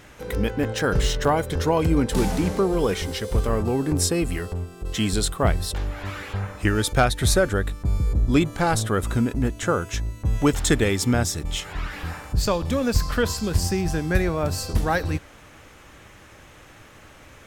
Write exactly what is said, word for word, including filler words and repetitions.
Commitment Church strive to draw you into a deeper relationship with our Lord and Savior, Jesus Christ. Here is Pastor Cedric, lead pastor of Commitment Church, with today's message. So during this Christmas season, many of us rightly